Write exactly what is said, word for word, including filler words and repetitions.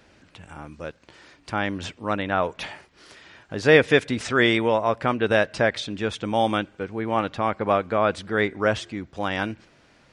um, but time's running out. Isaiah fifty-three, well, I'll come to that text in just a moment, but we want to talk about God's great rescue plan.